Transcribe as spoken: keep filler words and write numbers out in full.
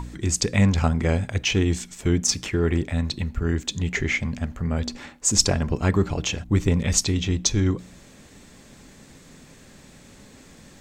is to end hunger, achieve food security and improved nutrition, and promote sustainable agriculture. Within S D G two,